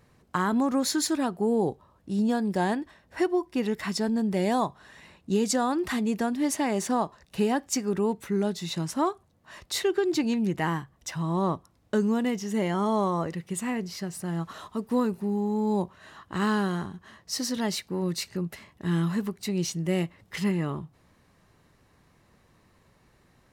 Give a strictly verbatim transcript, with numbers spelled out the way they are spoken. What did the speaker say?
암으로 수술하고 이 년간 회복기를 가졌는데요. 예전 다니던 회사에서 계약직으로 불러주셔서 출근 중입니다. 저 응원해 주세요. 이렇게 사연 주셨어요. 아이고 아이고. 아, 수술하시고 지금 아, 회복 중이신데 그래요.